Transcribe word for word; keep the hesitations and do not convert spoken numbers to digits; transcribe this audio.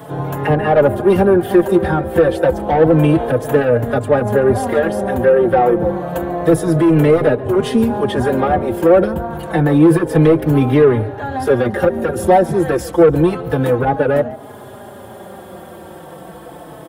And out of a three hundred fifty pound fish, that's all the meat that's there. That's why it's very scarce and very valuable. This is being made at Uchi, which is in Miami, Florida, and they use it to make nigiri. So they cut thin slices, they score the meat, then they wrap it up